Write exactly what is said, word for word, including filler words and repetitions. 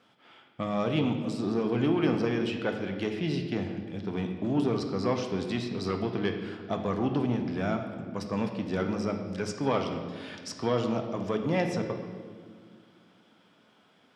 Рим Валиулин, заведующий кафедрой геофизики этого вуза, рассказал, что здесь разработали оборудование для постановки диагноза для скважины. Скважина обводняется,